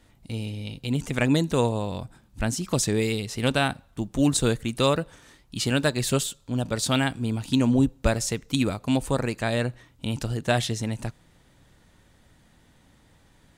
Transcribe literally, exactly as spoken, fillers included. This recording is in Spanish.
Eh, en este fragmento, Francisco, se ve, se nota tu pulso de escritor y se nota que sos una persona, me imagino, muy perceptiva. ¿Cómo fue recaer en estos detalles, en estas